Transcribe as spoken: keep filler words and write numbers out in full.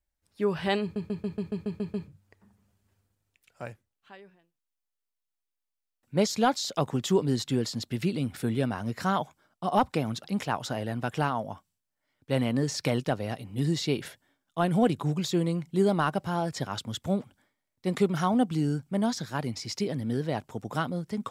Johan. Hej. Hej Johan. Med Slots- og Kulturmiddelstyrelsens bevilling følger mange krav, og opgaven en Claus og Allan var klar over. Blandt andet skal der være en nyhedschef, og en hurtig Google-søgning leder makkerparret til Rasmus Bruun, den københavnerblide, men også ret insisterende medvært på programmet Den